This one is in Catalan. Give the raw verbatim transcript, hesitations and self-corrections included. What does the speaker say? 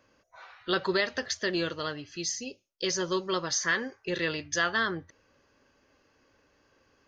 La coberta exterior de l'edifici és a doble vessant i realitzada amb teula.